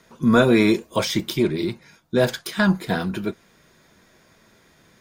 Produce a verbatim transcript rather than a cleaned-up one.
Moe Oshikiri left CamCam to become